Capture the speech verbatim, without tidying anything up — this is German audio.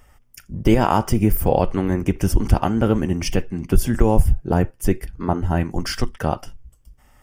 Derartige Verordnungen gibt es unter anderem in den Städten Düsseldorf, Leipzig, Mannheim und Stuttgart.